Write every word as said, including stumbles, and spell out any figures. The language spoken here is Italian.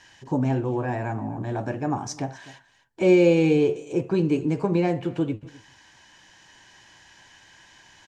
come allora erano nella Bergamasca, e, e quindi ne combina in tutto di